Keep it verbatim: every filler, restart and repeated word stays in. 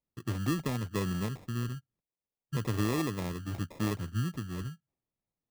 is dusdanig dominant geworden dat de reële waarde die gekleurd had moeten worden